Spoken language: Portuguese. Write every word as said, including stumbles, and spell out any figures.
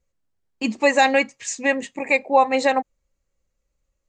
e depois à noite percebemos porque é que o homem já não.